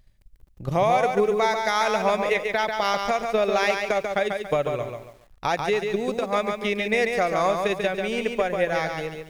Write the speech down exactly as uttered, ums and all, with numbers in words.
घर घुरबा काल हम एकटा पाथर सँ लागि कऽ खसि पड़लहुँ, आ जे दूध हम किनने छलहुँ से जमीन पर हेरा गेल।